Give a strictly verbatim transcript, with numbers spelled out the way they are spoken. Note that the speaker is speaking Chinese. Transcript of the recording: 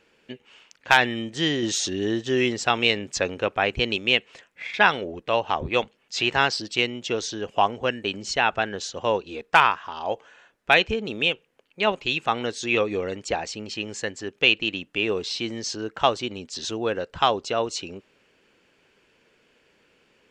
看日时日运上面，整个白天里面上午都好用，其他时间就是黄昏临下班的时候也大好。白天里面要提防的只有有人假惺惺，甚至背地里别有心思靠近你，只是为了套交情。